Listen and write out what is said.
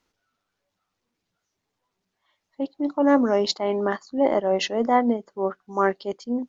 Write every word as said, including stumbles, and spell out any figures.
فکر می کنم رایج‌ترین محصول ارائه شده در نتورک مارکتینگ